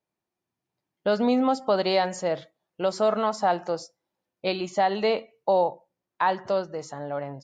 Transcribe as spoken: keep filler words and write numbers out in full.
Los mismos podrían ser: Los Hornos Altos, Elizalde o Altos de San Lorenzo.